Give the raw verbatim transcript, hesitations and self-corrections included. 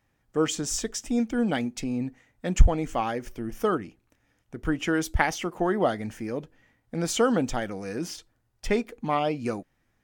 verses sixteen through nineteen and twenty-five through thirty. The preacher is Pastor Corey Wagenfield, and the sermon title is Take My Yoke.